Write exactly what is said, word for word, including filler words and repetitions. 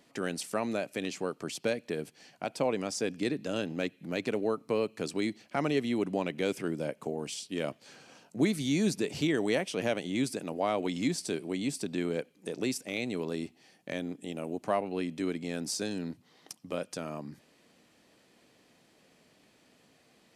from that finished work perspective, I told him, I said, get it done. Make make it a workbook, because we, how many of you would want to go through that course? Yeah. We've used it here. We actually haven't used it in a while. We used to we used to do it at least annually, and you know we'll probably do it again soon. But um,